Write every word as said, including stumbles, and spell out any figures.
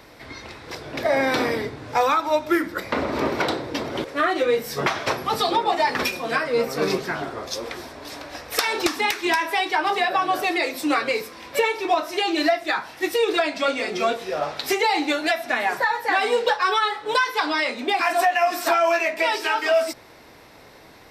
Hey, I want to go people. Now you wait. What's on nobody that is now you wait. Thank you, thank you, and thank you. I'm not ever not saying me to mate. Thank you, but today you left here. The thing you don't enjoy, you enjoy. Today you left now. Now you, I'm not. I'm not. I said I was sorry when they catch them.